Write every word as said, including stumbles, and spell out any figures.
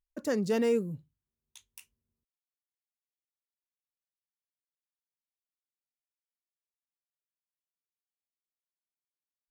watan Janairu.